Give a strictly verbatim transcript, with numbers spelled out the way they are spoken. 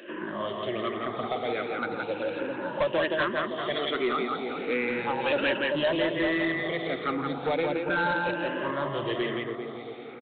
Ok, no pasaba ya ¿cuánto estamos? Tenemos aquí hoy. Eh, comerciales de empresa, estamos en cuarenta, estamos hablando de veinte.